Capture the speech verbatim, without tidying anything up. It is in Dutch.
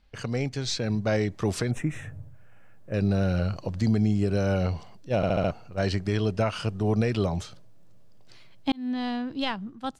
gemeentes en bij provincies. En uh, op die manier uh, ja, reis ik de hele dag door Nederland. En uh, ja, wat